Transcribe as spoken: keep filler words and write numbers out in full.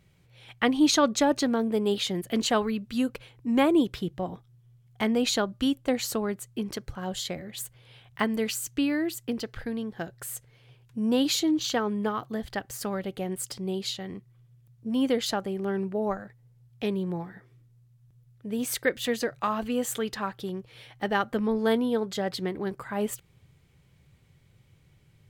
And he shall judge among the nations, and shall rebuke many people. And they shall beat their swords into plowshares, and their spears into pruning hooks. Nation shall not lift up sword against nation, neither shall they learn war any more. These scriptures are obviously talking about the millennial judgment when Christ